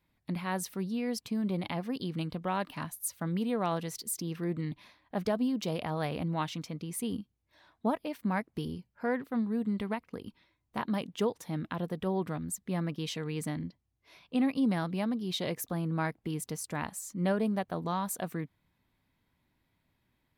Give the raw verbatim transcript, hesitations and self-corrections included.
and has for years tuned in every evening to broadcasts from meteorologist Steve Rudin of W J L A in Washington, D C What if Mark B. heard from Rudin directly? That might jolt him out of the doldrums, Byamagisha reasoned. In her email, Byamagisha explained Mark B.'s distress, noting that the loss of routine